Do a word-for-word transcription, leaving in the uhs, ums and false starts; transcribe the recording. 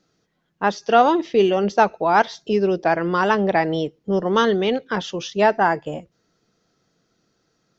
Es troba en filons de quars hidrotermal en granit, normalment associat a aquest.